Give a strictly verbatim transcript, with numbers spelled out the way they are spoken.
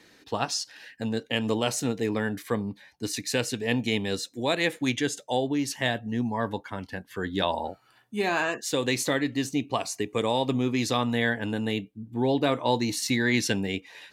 plus. And the, and the lesson that they learned from the success of Endgame is, what if we just always had new Marvel content for y'all? Yeah. So they started Disney Plus. They put all the movies on there, and then they rolled out all these series, and they